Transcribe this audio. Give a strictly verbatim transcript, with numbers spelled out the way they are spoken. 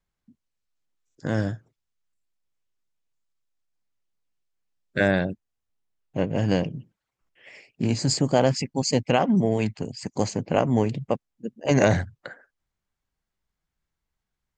É, é, é verdade. Isso se o cara se concentrar muito, se concentrar muito pra poder treinar.